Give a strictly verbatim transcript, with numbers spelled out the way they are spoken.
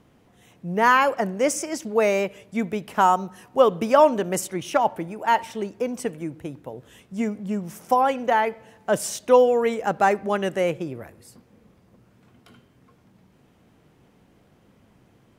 Now, and this is where you become, well, beyond a mystery shopper, you actually interview people. You, you find out a story about one of their heroes.